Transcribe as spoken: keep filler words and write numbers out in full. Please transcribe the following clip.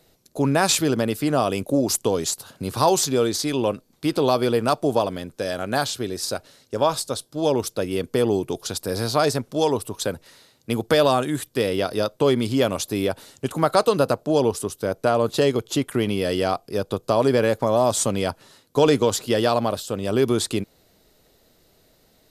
kun Nashville meni finaaliin kuusitoista, niin Hausili oli silloin, Peter Lavi oli apuvalmentajana Nashvillessä ja vastasi puolustajien peluutuksesta ja se sai sen puolustuksen niin kuin pelaan yhteen ja, ja toimi hienosti. Ja nyt kun mä katson tätä puolustusta, ja täällä on Jacob Chikrinia ja, ja tota Oliver Ekman-Larssonia, Goligoski ja Hjalmarsson ja Lybyskin.